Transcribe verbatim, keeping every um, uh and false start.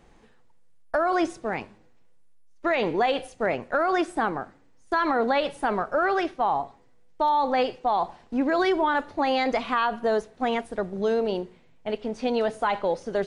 Early spring, spring, late spring, early summer, summer, late summer, early fall, fall, late fall. You really want to plan to have those plants that are blooming in a continuous cycle, so there's